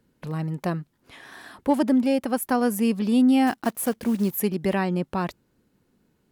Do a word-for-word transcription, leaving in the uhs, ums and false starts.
парламента. Поводом для этого стало заявление от сотрудницы либеральной партии